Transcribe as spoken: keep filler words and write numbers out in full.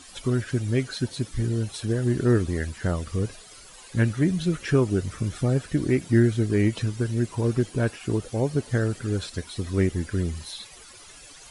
Distortion makes its appearance very early in childhood, and dreams of children from five to eight years of age have been recorded that showed all the characteristics of later dreams.